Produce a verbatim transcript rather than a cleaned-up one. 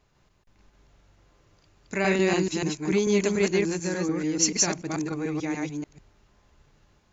Правильно, Альфина, курение это вредно для здоровья, я всегда об этом говорю, я